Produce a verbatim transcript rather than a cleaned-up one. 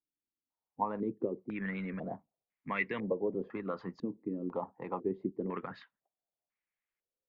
Ma olen ikka aktiivne inimene, ma ei tõmba kodus villaseid sukki jalga ega kössita nurgas.